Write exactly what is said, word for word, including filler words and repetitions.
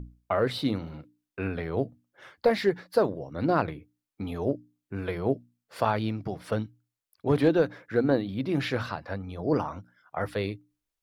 而姓刘，但是在我们那里，牛、刘发音不分。我觉得人们一定是喊他牛郎，而非